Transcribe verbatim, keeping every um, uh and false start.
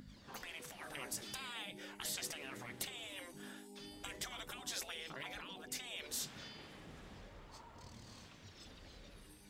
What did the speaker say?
cleaning four pounds a day, assisting every team. And two of the coaches leave, and you got all the teams.